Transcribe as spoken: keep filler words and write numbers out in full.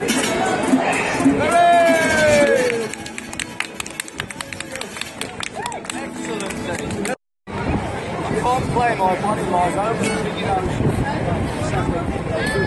Excellent. I can't play my body lies over.